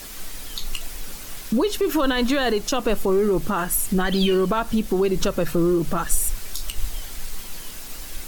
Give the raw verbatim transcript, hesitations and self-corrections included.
Which people for Nigeria they chop eforiro pass? Now the Yoruba people where they chop eforiro pass.